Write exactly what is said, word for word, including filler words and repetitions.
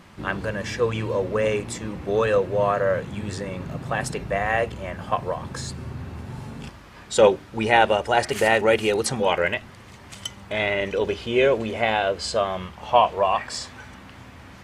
I'm going to show you a way to boil water using a plastic bag and hot rocks. So we have a plastic bag right here with some water in it. And over here we have some hot rocks.